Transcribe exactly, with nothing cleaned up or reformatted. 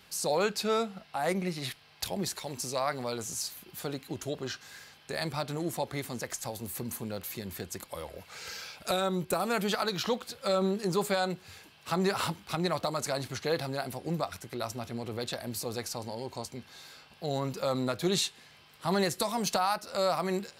sollte eigentlich, ich traue mich es kaum zu sagen, weil das ist völlig utopisch, der Amp hatte eine U V P von sechstausendfünfhundertvierundvierzig Euro. Ähm, da haben wir natürlich alle geschluckt. Ähm, insofern haben die, haben den auch damals gar nicht bestellt, haben den einfach unbeachtet gelassen nach dem Motto, welcher Amp soll sechstausend Euro kosten. Und ähm, natürlich haben wir ihn jetzt doch am Start, äh, haben ihn